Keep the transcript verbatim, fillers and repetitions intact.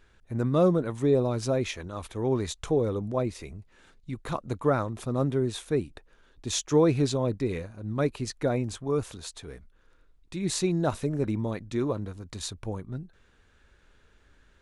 In the moment of realization, after all his toil and waiting, you cut the ground from under his feet, destroy his idea, and make his gains worthless to him. Do you see nothing that he might do under the disappointment?